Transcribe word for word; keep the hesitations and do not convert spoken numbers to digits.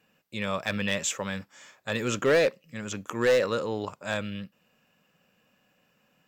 you know, emanates from him, and it was great. It was a great little um,